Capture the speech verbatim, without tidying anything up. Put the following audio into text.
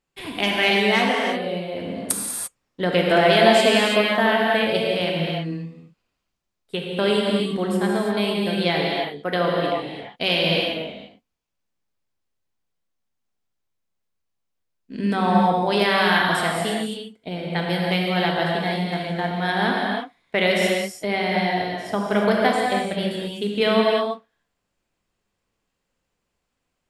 En realidad, lo que, lo que todavía no llegué a contarte es que, mm, que estoy impulsando una editorial propia. Eh, no voy a, o sea, sí, eh, también tengo la página de internet armada, pero es, eh, son propuestas en principio